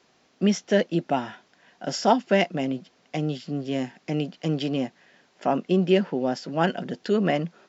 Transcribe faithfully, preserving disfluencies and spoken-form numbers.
Mister Iqbal, a software manage engineer engineer from India who was one of the two men